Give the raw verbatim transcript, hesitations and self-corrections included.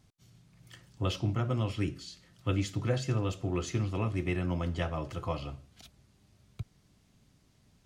Les compraven els rics, l'aristocràcia de les poblacions de la Ribera no menjava altra cosa.